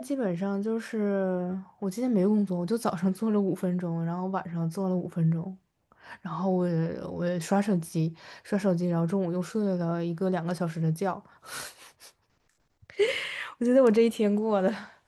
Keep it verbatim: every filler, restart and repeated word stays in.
基本上就是我今天没工作，我就早上做了五分钟，然后晚上做了五分钟，然后我也我也刷手机，刷手机，然后中午又睡了一个两个小时的觉。我觉得我这一天过的。